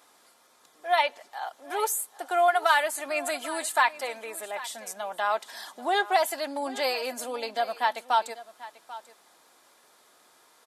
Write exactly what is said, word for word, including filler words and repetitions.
Right. Uh, Bruce, the coronavirus remains a huge factor in these elections, no doubt. Will President Moon Jae-in's ruling Democratic Party...